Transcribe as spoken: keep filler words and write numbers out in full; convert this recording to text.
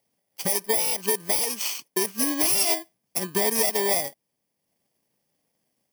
Take Rob's advice if you will, and go the other way.